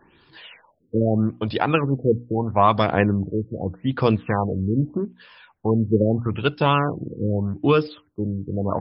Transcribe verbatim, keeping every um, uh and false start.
Ähm, und die andere Situation war bei einem großen I T-Konzern in München. Und wir waren zu dritt da, ähm, Urs, den, den man